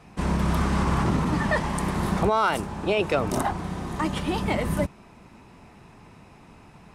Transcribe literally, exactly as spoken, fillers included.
Come on, yank them. I can't. It's like